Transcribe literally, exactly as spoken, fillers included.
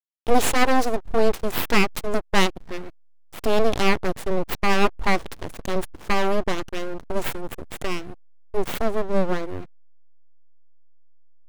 In the shadows of the point, he stopped to look back at her, standing out like some inspired prophetess against the faraway background of the sunset sky, in silver blue lighter.